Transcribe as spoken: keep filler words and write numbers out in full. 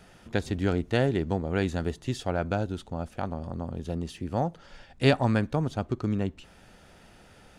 Là, c'est du retail et bon, bah, voilà, ils investissent sur la base de ce qu'on va faire dans, dans les années suivantes. Et en même temps, c'est un peu comme une I P O.